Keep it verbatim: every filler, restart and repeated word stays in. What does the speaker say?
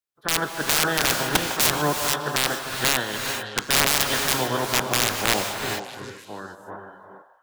Thomas Padani, I believe uh, we'll talk about it today, but then we'll get them a little bit more involved.